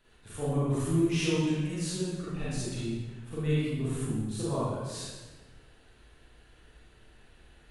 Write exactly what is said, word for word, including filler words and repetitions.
to form a buffoon showed an insolent propensity for making buffoons of others.